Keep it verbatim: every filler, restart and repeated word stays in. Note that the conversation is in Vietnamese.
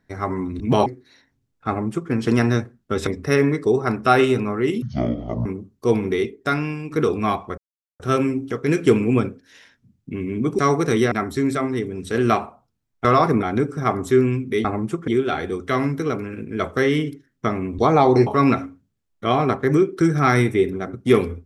hầm bột, hầm súp sẽ nhanh hơn. Rồi sẽ thêm cái củ hành tây, ngò rí cùng để tăng cái độ ngọt và thơm cho cái nước dùng của mình. Ừ, bước sau cái thời gian hầm xương xong thì mình sẽ lọc, sau đó thì mình là nước hầm xương để hầm súp giữ lại độ trong, tức là mình lọc cái phần quá lâu đi không nè. Đó là cái bước thứ hai về làm nước dùng.